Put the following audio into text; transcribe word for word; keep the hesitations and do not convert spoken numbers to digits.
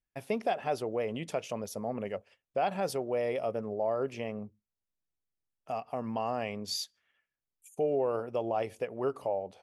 I think that has a way, and you touched on this a moment ago, that has a way of enlarging uh, our minds for the life that we're called